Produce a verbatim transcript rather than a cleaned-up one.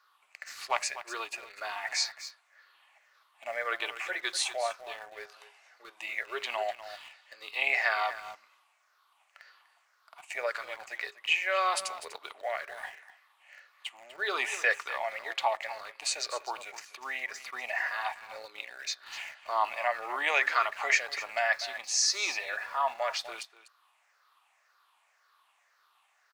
flex it really to the max. And I'm able to get a pretty good swat there with, with the original and the Ahab. I feel like I'm able to get just a little bit wider. It's really thick though. I mean, you're talking like this is upwards of three to three and a half millimeters. Um, and I'm really kind of pushing it to the max. You can see there how much those